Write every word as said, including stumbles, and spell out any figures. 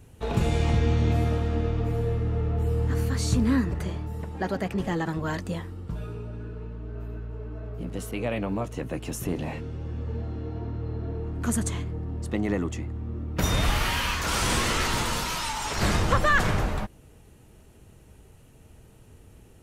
Affascinante, la tua tecnica all'avanguardia. Investigare i non morti è vecchio stile. Cosa c'è? Spegni le luci. Papà!